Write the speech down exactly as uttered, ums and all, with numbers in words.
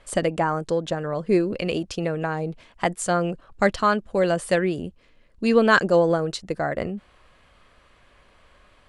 said a gallant old general who, in eighteen oh nine, had sung Partons pour la Syrie, "We will not go alone to the garden."